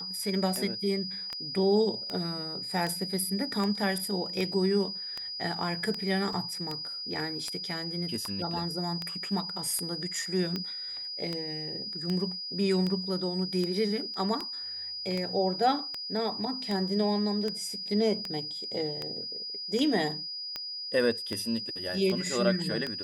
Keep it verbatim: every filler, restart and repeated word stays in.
senin bahsettiğin Evet. Doğu e, felsefesinde tam tersi o egoyu e, arka plana atmak, yani işte kendini zaman Kesinlikle. zaman tutmak, aslında güçlüyüm. E, yumruk bir yumrukla da onu deviririm ama e, orada ne yapmak? Kendini o anlamda disipline etmek, e, değil mi? Evet, kesinlikle. Yani Diye sonuç olarak şöyle düşünüyorum. bir